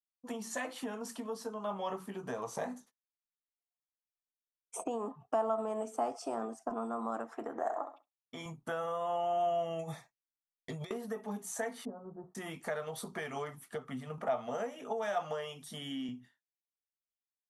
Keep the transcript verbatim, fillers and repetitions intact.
Tem sete anos que você não namora o filho dela, certo? Sim, pelo menos sete anos que eu não namoro o filho dela. Então, mesmo depois de sete anos, esse cara não superou e fica pedindo pra mãe? Ou é a mãe que